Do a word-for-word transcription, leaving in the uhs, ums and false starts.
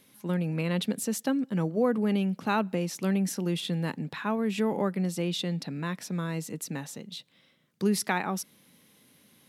Learning Management System, an award-winning cloud-based learning solution that empowers your organization to maximize its message. Blue Sky also